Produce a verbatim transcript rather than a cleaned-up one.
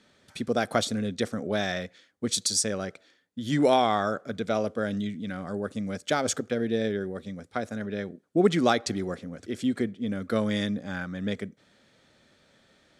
people that question in a different way, which is to say, like, you are a developer and you, you know, are working with JavaScript every day, or you're working with Python every day. What would you like to be working with? If you could, you know, go in um, and make a